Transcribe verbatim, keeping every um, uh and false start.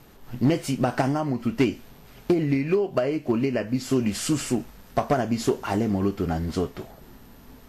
neti bakanga mutute e lelo baye kolela biso lisusu papa na biso ale moloto na nzoto